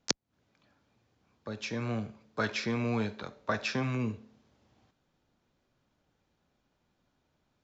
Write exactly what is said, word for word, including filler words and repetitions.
почему почему это почему